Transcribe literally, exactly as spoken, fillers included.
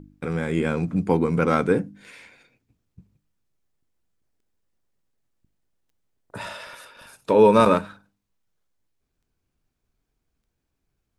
ahí a un, un poco, en verdad, ¿eh? Todo o nada.